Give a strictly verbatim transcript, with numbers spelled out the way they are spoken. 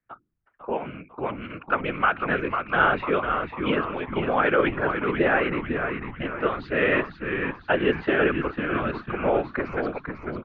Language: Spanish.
con, con también máquinas de gimnasio y es muy como aeróbica, muy de aire. Entonces, allí es chévere porque no es como que estás